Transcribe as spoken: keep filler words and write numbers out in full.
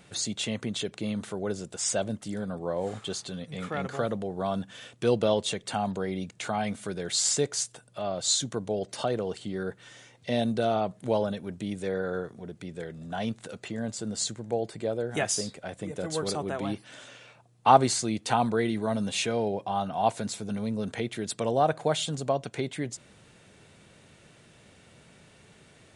F C Championship game for, what is it, the seventh year in a row. Just an incredible, incredible run. Bill Belichick, Tom Brady trying for their sixth uh, Super Bowl title here. And, uh, well, and it would be their, would it be their ninth appearance in the Super Bowl together? Yes. I think, I think yeah, that's what it would be. Way. Obviously, Tom Brady running the show on offense for the New England Patriots, but a lot of questions about the Patriots